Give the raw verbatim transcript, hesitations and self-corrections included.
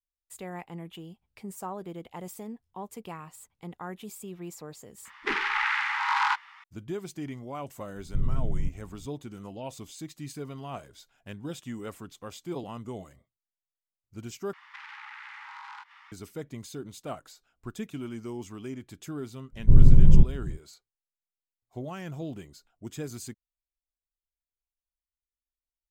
NextEra Energy, Consolidated Edison, AltaGas, and R G C Resources. The devastating wildfires in Maui have resulted in the loss of sixty-seven lives, and rescue efforts are still ongoing. The destruction is affecting certain stocks, particularly those related to tourism and residential areas. Hawaiian Holdings, which has a